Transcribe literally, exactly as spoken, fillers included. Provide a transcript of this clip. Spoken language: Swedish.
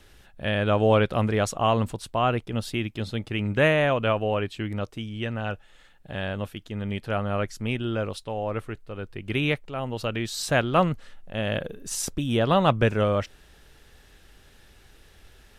Eh, det har varit Andreas Alm fått sparken och cirkeln kring det. Och det har varit tjugohundratio när eh, de fick in en ny tränare, Alex Miller, och Stare flyttade till Grekland. Och så är det ju sällan eh, spelarna berörs.